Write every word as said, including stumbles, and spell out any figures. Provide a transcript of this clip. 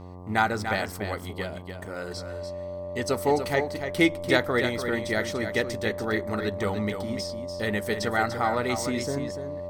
not as not bad as for bad what you get, because it's a full it's a cake, cake, cake decorating experience. You actually get to decorate one of the dome Mickeys, and if it's around holiday season,